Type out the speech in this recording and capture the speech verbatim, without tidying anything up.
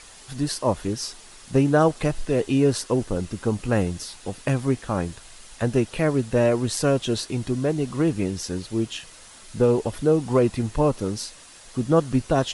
of this office, they now kept their ears open to complaints of every kind, and they carried their researches into many grievances which, though of no great importance, could not be touched